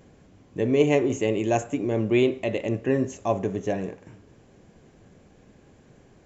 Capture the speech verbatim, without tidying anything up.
The mayhem is an elastic membrane at the entrance of the vagina.